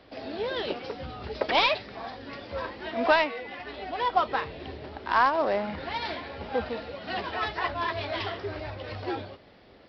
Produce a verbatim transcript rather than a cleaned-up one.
Không quay. Ah ouais.